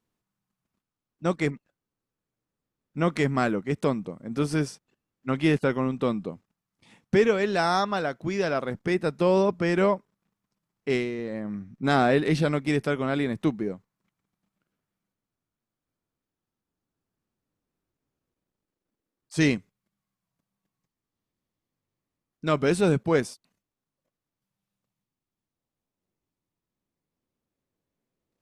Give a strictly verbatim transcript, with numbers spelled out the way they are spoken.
No que, no que es malo, que es tonto. Entonces, no quiere estar con un tonto. Pero él la ama, la cuida, la respeta, todo, pero eh, nada, él- ella no quiere estar con alguien estúpido. Sí, no, pero eso es después.